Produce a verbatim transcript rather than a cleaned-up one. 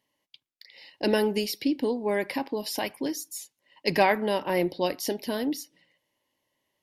Among these people were a couple of cyclists, a gardener I employed sometimes,